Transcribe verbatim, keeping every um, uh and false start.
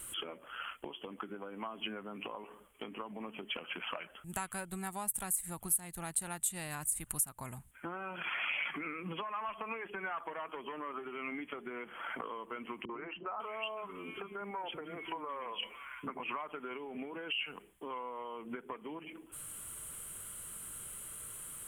să postăm câteva imagini eventual pentru a îmbunătăți acest site. Dacă dumneavoastră ați fi făcut site-ul acela, ce ați fi pus acolo? Uh, zona noastră nu este neapărat o zonă renumită de, uh, pentru turiști, dar uh, suntem o peninsulă înconjurată de râul Mureș, uh, de păduri.